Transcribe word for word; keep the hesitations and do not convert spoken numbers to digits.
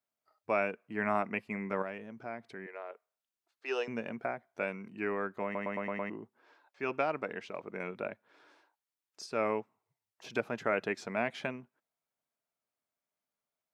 but you're not making the right impact, or you're not feeling the impact, then you're going to feel bad about yourself at the end of the day. So you should definitely try to take some action.